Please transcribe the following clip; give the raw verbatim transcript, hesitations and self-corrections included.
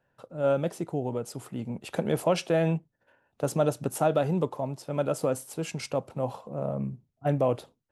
äh, Mexiko rüber zu fliegen. Ich könnte mir vorstellen, dass man das bezahlbar hinbekommt, wenn man das so als Zwischenstopp noch ähm, einbaut.